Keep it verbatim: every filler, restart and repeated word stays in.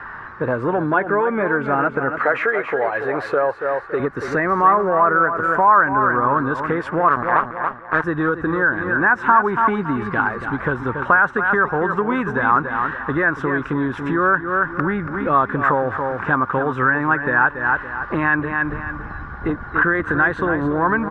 that has little micro emitters on it that are pressure equalizing, so they get the same amount of water at the far end of the row, in this case water, as they do at the near end. And that's how we feed these guys, because the plastic here holds the weeds down, again, so we can use fewer weed uh, control chemicals or anything like that, and it creates a nice little warm environment.